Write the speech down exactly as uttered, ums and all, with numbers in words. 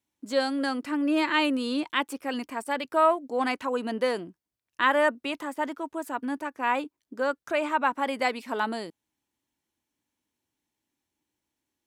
जों नोंथांनि आयनि आथिखालनि थासारिखौ गनायथावै मोनदों आरो बे थासारिखौ फोसाबनो थाखाय गोख्रै हाबाफारि दाबि खालामो।